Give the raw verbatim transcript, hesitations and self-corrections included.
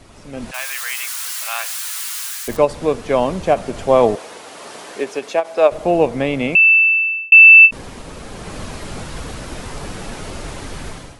Daily reading for today. The Gospel of John, chapter twelve. It's a chapter full of meaning.